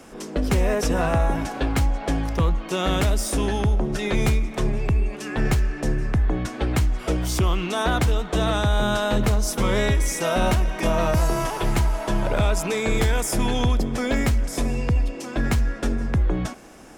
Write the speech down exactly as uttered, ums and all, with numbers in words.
Нельзя, кто-то рассудит, все наблюдая свысока. Разные судьбы,